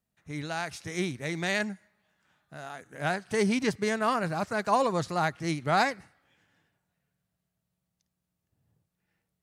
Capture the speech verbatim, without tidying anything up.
He likes to eat. Amen? Uh, I tell you, he just being honest. I think all of us like to eat, right?